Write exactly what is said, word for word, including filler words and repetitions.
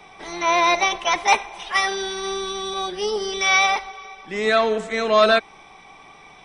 لك فتحا مبينا ليغفر لك